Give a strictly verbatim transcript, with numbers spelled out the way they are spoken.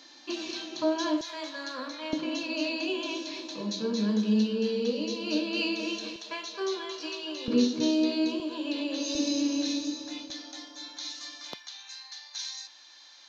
वासना मेरी उपमगी मैं तुम जीते